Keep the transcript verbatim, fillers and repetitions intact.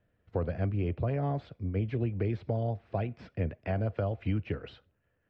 For the N B A playoffs, Major League Baseball fights, and N F L futures.